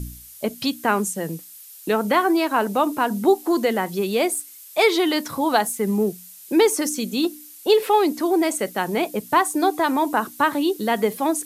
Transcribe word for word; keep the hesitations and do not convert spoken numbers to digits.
et Pete Townshend. Leur dernier album parle beaucoup de la vieillesse et je le trouve assez mou. Mais ceci dit, ils font une tournée cette année et passent notamment par Paris, La Défense